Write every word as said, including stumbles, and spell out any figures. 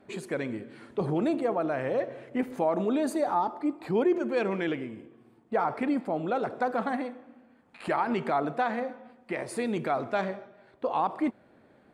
कोशिश करेंगे। तो होने क्या वाला है, ये फॉर्मूले से आपकी थ्योरी प्रिपेयर होने लगेगी कि आखिर ये फॉर्मूला लगता कहाँ है, क्या निकालता है, कैसे निकालता है। तो आपकी